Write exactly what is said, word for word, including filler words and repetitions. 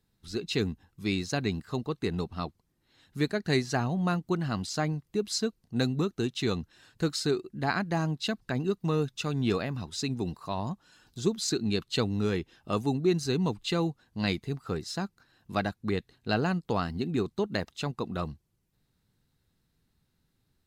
giữa chừng vì gia đình không có tiền nộp học. Việc các thầy giáo mang quân hàm xanh tiếp sức nâng bước tới trường thực sự đã đang chắp cánh ước mơ cho nhiều em học sinh vùng khó, giúp sự nghiệp trồng người ở vùng biên giới Mộc Châu ngày thêm khởi sắc và đặc biệt là lan tỏa những điều tốt đẹp trong cộng đồng.